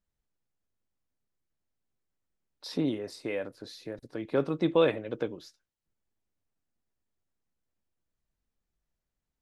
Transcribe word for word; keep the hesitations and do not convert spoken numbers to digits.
Sí, es cierto, es cierto. ¿Y qué otro tipo de género te gusta?